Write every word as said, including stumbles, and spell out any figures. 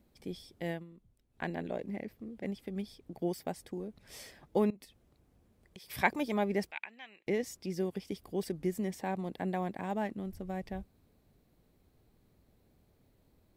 richtig ähm, anderen Leuten helfen, wenn ich für mich groß was tue. Und ich frage mich immer, wie das bei anderen ist, die so richtig große Business haben und andauernd arbeiten und so weiter.